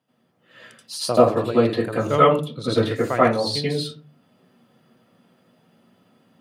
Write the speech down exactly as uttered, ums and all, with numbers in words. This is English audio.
Stafford later confirmed that her final scenes